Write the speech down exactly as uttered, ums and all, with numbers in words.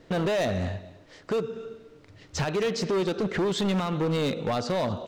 했는데 그 자기를 지도해줬던 교수님 한 분이 와서